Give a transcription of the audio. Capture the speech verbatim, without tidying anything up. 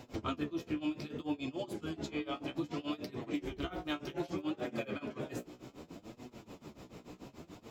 am trecut și prin momentele două mii nouăsprezece, am trecut și prin momentele cu Liviu Dragnea, am trecut și prin momentele în care aveam proteste.